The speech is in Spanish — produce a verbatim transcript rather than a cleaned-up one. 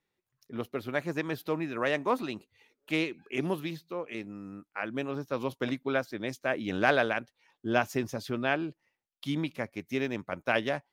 los personajes de Emma Stone y de Ryan Gosling, que hemos visto en al menos estas dos películas, en esta y en La La Land, la sensacional química que tienen en pantalla,